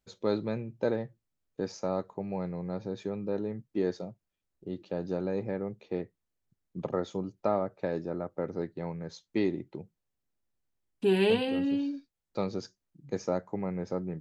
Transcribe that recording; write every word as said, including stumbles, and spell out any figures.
Después me enteré que estaba como en una sesión de limpieza y que a ella le dijeron que resultaba que a ella la perseguía un espíritu. Entonces, ¿Qué? entonces estaba como en esas limpiezas